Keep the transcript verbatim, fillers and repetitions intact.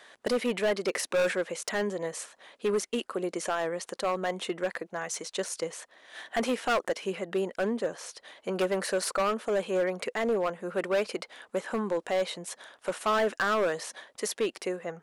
But if he dreaded exposure of his tenderness, he was equally desirous that all men should recognise his justice, and he felt that he had been unjust in giving so scornful a hearing to anyone who had waited with humble patience for five hours to speak to him.